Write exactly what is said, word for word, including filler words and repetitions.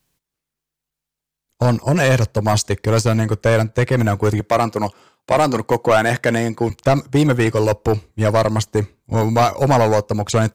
On, on ehdottomasti. Kyllä se on niin kuin teidän tekeminen on kuitenkin parantunut, parantunut koko ajan. Ehkä niin kuin tämän viime viikonloppu ja varmasti omalla luottamuksella niin